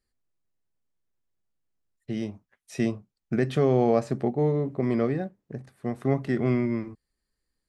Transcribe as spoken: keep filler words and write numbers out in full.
Sí, sí. De hecho, hace poco con mi novia, este, fu- fuimos que un,